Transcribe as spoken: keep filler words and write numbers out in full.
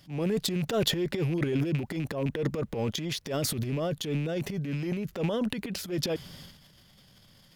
મને ચિંતા છે કે હું રેલવે બુકિંગ કાઉન્ટર પર પહોંચીશ ત્યાં સુધીમાં ચેન્નાઈથી દિલ્હીની તમામ ટિકિટ્સ વેચાઈ